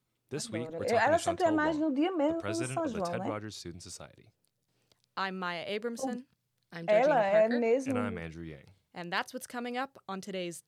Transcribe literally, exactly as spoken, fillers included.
This week, we're talking Ela to Chantal é mais no dia mesmo, the president São of the João, Ted né? Rogers Student Society. I'm Maya Abramson. I'm Georgina Ela Parker. É mesmo. And I'm Andrew Yang. And that's what's coming up on today's